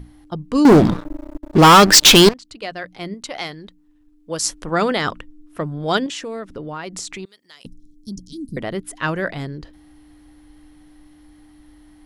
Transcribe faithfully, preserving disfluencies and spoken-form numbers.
A boom, logs chained together end to end, was thrown out from one shore of the wide stream at night and anchored at its outer end.